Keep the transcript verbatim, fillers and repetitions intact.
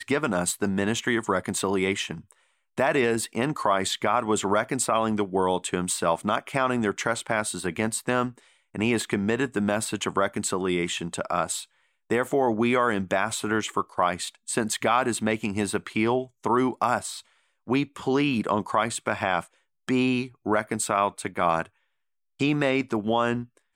given us the ministry of reconciliation. That is, in Christ, God was reconciling the world to himself, not counting their trespasses against them, and he has committed the message of reconciliation to us. Therefore, we are ambassadors for Christ, since God is making his appeal through us. We plead on Christ's behalf, be reconciled to God. He made the one